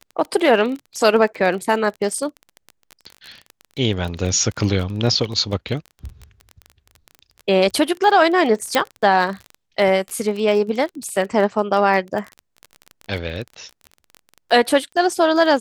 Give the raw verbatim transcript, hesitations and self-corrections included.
Oturuyorum, soru bakıyorum. Sen ne yapıyorsun? İyi ben de sıkılıyorum. Ne sorusu bakıyorsun? Ee, çocuklara oyun oynatacağım da e, trivia'yı bilir misin? Telefonda vardı. Evet. Ee, çocuklara sorular